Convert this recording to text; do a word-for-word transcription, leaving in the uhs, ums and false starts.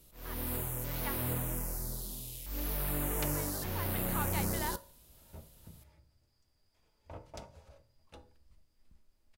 เป็นข่าวใหญ่ไปแล้ว